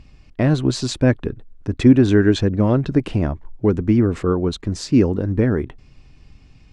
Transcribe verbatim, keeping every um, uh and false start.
As was suspected, the two deserters had gone to the camp where the beaver fur was concealed and buried.